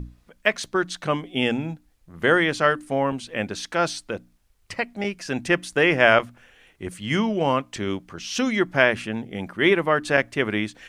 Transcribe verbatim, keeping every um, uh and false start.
experts come in various art forms and discuss the techniques and tips they have. If you want to pursue your passion in creative arts activities,